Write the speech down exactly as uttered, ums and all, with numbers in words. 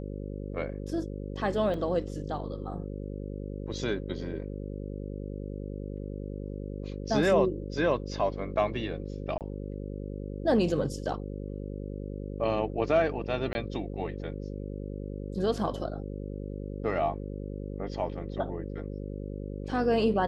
对，是台中人都会知道的吗？不是，不是，只有只有草屯当地人知道。那你怎么知道？呃，我在我在这边住过一阵子。你说草屯啊？对啊，我在草屯住过一阵子。它跟一般